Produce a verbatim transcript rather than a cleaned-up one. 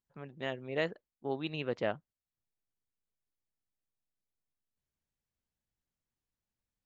Minute में यार मेरा वो भी नहीं बचा।